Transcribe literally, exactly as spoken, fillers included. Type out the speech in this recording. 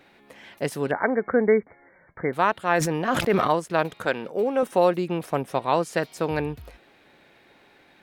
Es wurde angekündigt, Privatreisen nach dem Ausland können ohne Vorliegen von Voraussetzungen